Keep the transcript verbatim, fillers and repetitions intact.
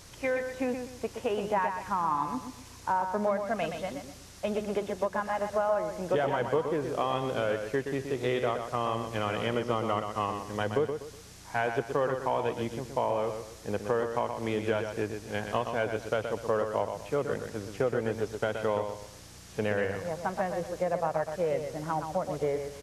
cure tooth decay dot com uh, for more information. And you can get your book on that as well, or you can go yeah, to my book is on uh, cure tooth decay dot com and on amazon dot com. And my book has a protocol that you can follow, and the protocol can be adjusted, and it also has a special protocol for children, because children is a special scenario. Yeah, sometimes we forget about our kids and how important it is.